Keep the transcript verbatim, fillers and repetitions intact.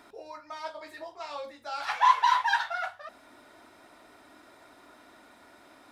พูดมากก็ไม่ใช่พวกเราสิจ๊ะ